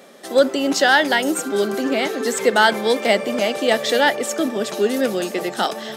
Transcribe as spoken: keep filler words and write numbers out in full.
वो तीन चार लाइंस बोलती हैं जिसके बाद वो कहती हैं कि अक्षरा इसको भोजपुरी में बोल के दिखाओ।